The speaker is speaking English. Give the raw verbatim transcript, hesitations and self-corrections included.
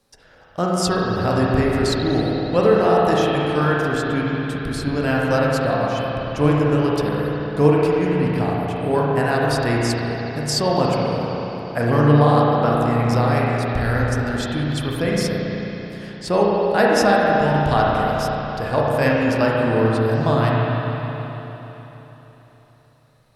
Uncertain how they pay for school, whether or not they should encourage their student to pursue an athletic scholarship, join the military, go to community college, or an out-of-state school, and so much more. I learned a lot about the anxieties parents and their students were facing. So I decided to build a podcast to help families like yours and mine